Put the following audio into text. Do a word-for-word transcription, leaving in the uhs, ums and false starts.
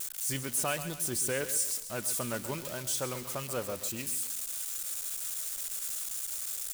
Sie bezeichnet sich selbst als von der Grundeinstellung konservativ.